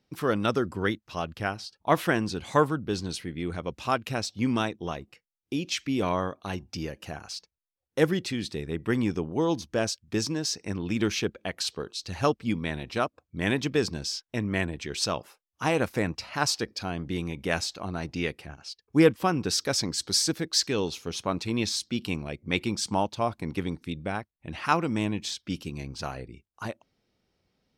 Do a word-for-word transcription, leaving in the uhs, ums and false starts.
For another great podcast, our friends at Harvard Business Review have a podcast you might like, H B R IdeaCast. Every Tuesday, they bring you the world's best business and leadership experts to help you manage up, manage a business, and manage yourself. I had a fantastic time being a guest on IdeaCast. We had fun discussing specific skills for spontaneous speaking, like making small talk and giving feedback, and how to manage speaking anxiety. I